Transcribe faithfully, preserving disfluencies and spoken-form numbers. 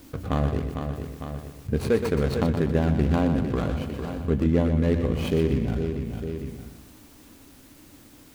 The party. The six of us hunkered down behind the brush with the young maple shading us.